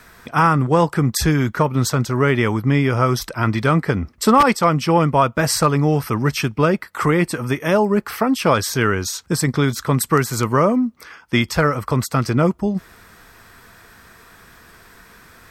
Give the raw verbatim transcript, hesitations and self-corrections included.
And welcome to Cobden Centre Radio with me, your host, Andy Duncan. Tonight I'm joined by best-selling author Richard Blake, creator of the Aelric franchise series. This includes Conspiracies of Rome, The Terror of Constantinople,